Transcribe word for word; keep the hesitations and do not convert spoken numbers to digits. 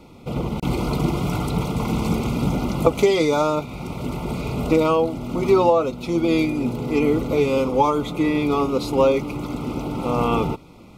Okay, uh, you know, we do a lot of tubing and water skiing on this lake. Uh,